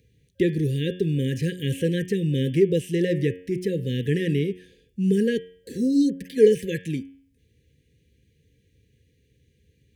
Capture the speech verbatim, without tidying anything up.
त्या गृहात माझ्या आसनाच्या मागे बसलेल्या व्यक्तीच्या वागण्याने मला खूप किळस वाटली.